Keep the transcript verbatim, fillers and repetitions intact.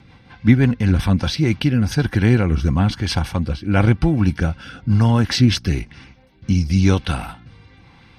Viven en la fantasía y quieren hacer creer a los demás que esa fantasía... La república no existe, idiota.